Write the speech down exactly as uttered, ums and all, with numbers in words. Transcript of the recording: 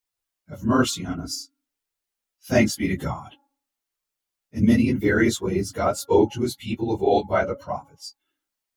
have mercy on us. Thanks be to God. In many and various ways God spoke to his people of old by the prophets.